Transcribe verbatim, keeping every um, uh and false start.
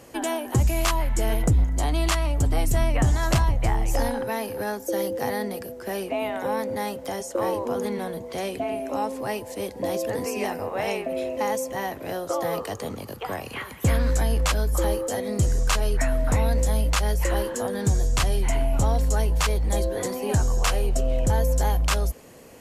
Today I can't hide that. Danny Lane, what they say when I vibe. Yeah, Slim right, real tight, got a nigga craving. All night, that's right, ballin' on a daily. Off white, fit nice, Balenciaga wavy. Ass fat, real stank, got that nigga craving. Slim right, real tight, got a nigga craving. All night, that's right, ballin' on a daily. Off white, fit nice, Balenciaga wavy. Ass fat, real stank.